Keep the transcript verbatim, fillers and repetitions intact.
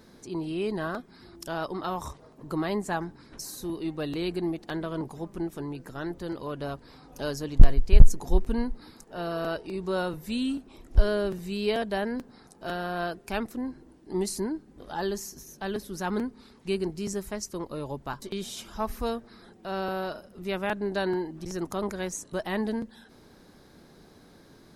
in Jena, äh, um auch gemeinsam zu überlegen mit anderen Gruppen von Migranten oder äh, Solidaritätsgruppen äh, über wie äh, wir dann äh, kämpfen müssen, alles, alles zusammen gegen diese Festung Europa. Ich hoffe, äh, wir werden dann diesen Kongress beenden.